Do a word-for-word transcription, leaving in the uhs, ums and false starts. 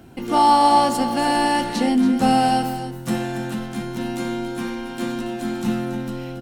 It was a virgin birth.